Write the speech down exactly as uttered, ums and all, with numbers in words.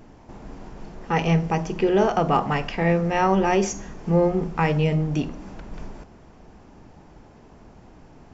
I Am particular about My Caramelized Maui Onion Dip